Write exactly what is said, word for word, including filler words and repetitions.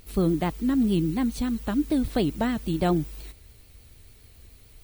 phường đạt năm nghìn năm trăm tám mươi tư phẩy ba tỷ đồng.